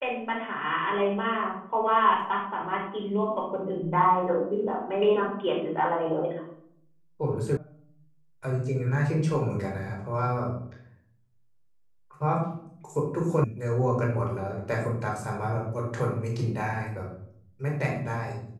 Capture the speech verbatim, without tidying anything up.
เป็นปัญหาอะไรมากเพราะว่าตักสามารถกินร่วมกับคนอื่นได้โดยที่แบบไม่ได้รังเกียจหรืออะไรเลยค่ะผมรู้สึกเอาจริงๆน่าชื่นชมเหมือนกันนะครับเพราะว่าแบบเพราะทุกคนเนื้อวัวกันหมดแล้วแต่คุณตักสามารถแบบอดทนไม่กินได้แบบไม่แตะได้